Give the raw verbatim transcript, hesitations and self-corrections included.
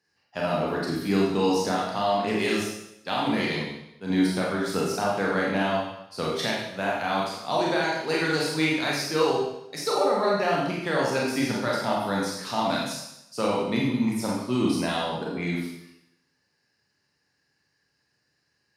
head on over to field gulls dot com. It is dominating the news coverage that's out there right now, so check that out. I'll be back later this week. I still I still want to run down Pete Carroll's end of season press conference comments, so maybe we need some clues now that we've